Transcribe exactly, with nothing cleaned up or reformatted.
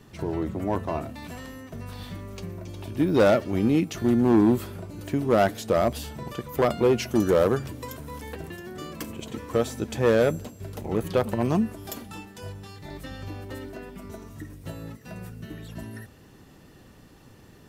where we can work on it. To do that, we need to remove two rack stops. We'll take a flat blade screwdriver, just depress the tab, lift up on them.